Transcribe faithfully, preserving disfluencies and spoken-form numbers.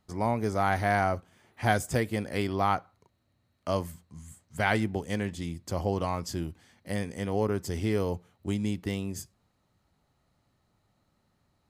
as long as I have, has taken a lot of valuable energy to hold on to. And in order to heal, we need things